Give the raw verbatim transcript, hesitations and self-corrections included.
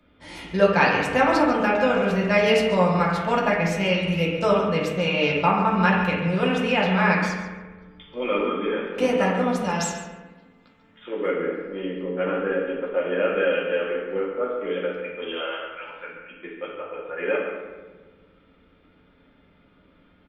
Locales. Te vamos a contar todos los detalles con Max Porta, que es el director de este Bam Bam Market. Muy buenos días, Max. Hola, buenos días. ¿Qué tal? ¿Cómo estás? Súper bien. Y con ganas de empezar ya de, de abrir puertas, que hoy a las cinco ya tenemos el ticket para la salida.